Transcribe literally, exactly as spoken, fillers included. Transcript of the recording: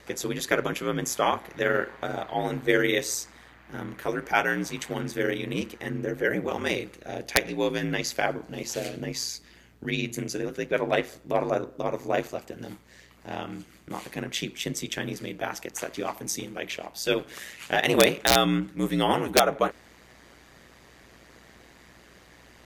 Okay, so we just got a bunch of them in stock. They're uh, all in various um, color patterns. Each one's very unique, and they're very well made, uh, tightly woven, nice fabric, nice, uh, nice reeds, and so they look like they've got a life, lot of, lot of life left in them. Um, not the kind of cheap, chintzy Chinese-made baskets that you often see in bike shops. So, uh, anyway, um, moving on, we've got a bunch.